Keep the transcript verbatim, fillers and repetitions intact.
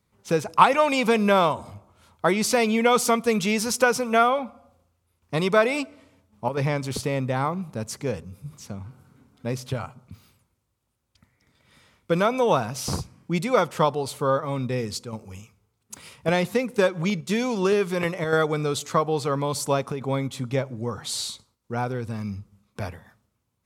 says, I don't even know. Are you saying you know something Jesus doesn't know? Anybody? All the hands are staying down. That's good. So, nice job. But nonetheless, we do have troubles for our own days, don't we? And I think that we do live in an era when those troubles are most likely going to get worse rather than better.